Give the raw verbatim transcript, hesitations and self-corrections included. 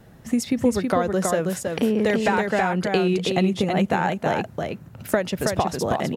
these people, these regardless, people regardless of, of age, their, background, their background, age, age anything, anything like that, like, that, like friendship, friendship is possible, is possible at any